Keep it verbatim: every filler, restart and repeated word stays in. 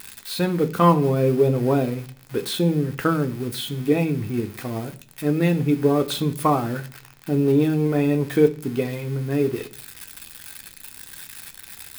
Simba Kongway went away, but soon returned with some game he had caught, and then he brought some fire, and the young man cooked the game and ate it.